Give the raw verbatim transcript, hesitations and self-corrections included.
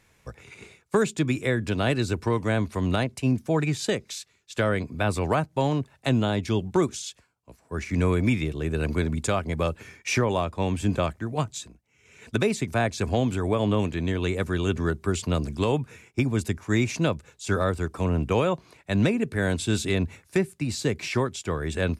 First to be aired tonight is a program from nineteen forty-six, starring Basil Rathbone and Nigel Bruce. Of course, you know immediately that I'm going to be talking about Sherlock Holmes and Doctor Watson. The basic facts of Holmes are well known to nearly every literate person on the globe. He was the creation of Sir Arthur Conan Doyle and made appearances in fifty-six short stories and